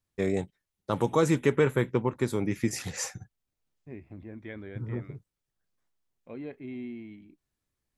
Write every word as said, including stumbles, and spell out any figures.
Qué bien. Tampoco decir que perfecto porque son difíciles. Sí, yo entiendo, yo entiendo. Oye, y